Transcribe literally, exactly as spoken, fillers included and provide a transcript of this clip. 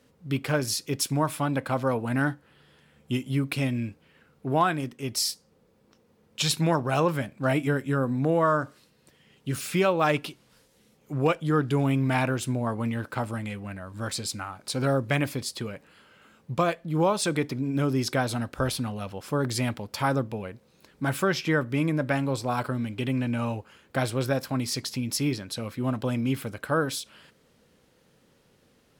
because it's more fun to cover a winner. You you can one it, it's just more relevant, right? You're you're more you feel like what you're doing matters more when you're covering a winner versus not. So there are benefits to it. But you also get to know these guys on a personal level. For example, Tyler Boyd. My first year of being in the Bengals locker room and getting to know guys was that twenty sixteen season. So if you want to blame me for the curse,